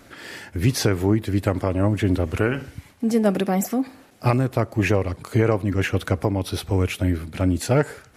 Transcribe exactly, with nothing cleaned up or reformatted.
Wicewójt, witam Panią, dzień dobry. Dzień dobry Państwu. Aneta Kuziorak, kierownik Ośrodka Pomocy Społecznej w Branicach.